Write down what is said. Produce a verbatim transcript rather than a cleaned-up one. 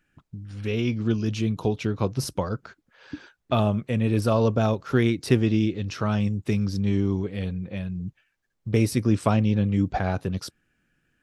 vague religion culture called the Spark. Um, and it is all about creativity and trying things new and, and basically finding a new path and exploring